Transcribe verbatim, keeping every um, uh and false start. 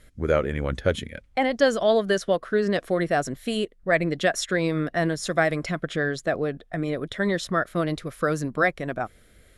without anyone touching it. And it does all of this while cruising at forty thousand feet, riding the jet stream and surviving temperatures that would, I mean, it would turn your smartphone into a frozen brick in about